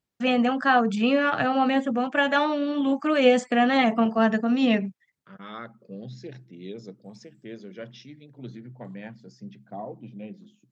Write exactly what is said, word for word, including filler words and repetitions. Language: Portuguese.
Vender um caldinho é é um momento bom para dar um um lucro extra, né, concorda comigo? Ah, com certeza, com certeza. Eu já tive inclusive comércio, assim, de caldos, né, de